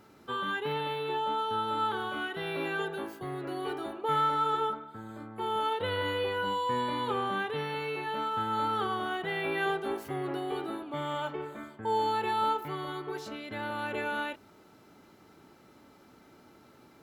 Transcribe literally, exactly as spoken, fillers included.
Areia, areia do fundo do mar. Areia, areia, areia do fundo do mar. Ora vamos tirar a